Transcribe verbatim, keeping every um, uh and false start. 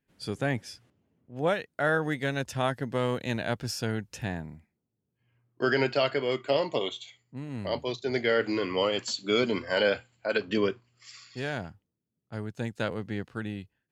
So thanks. What are we going to talk about in episode ten? We're going to talk about compost. Mm. Compost in the garden and why it's good and how to how to do it. Yeah. I would think that would be a pretty